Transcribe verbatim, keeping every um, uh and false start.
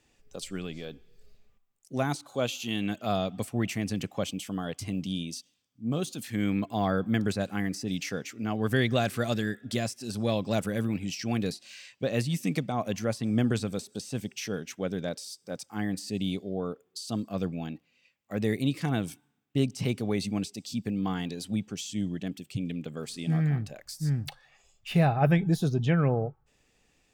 That's really good. Last question uh, before we transition to questions from our attendees, most of whom are members at Iron City Church. Now, we're very glad for other guests as well, glad for everyone who's joined us. But as you think about addressing members of a specific church, whether that's that's Iron City or some other one, are there any kind of big takeaways you want us to keep in mind as we pursue redemptive kingdom diversity in mm. our contexts? Mm. Yeah, I think this is the general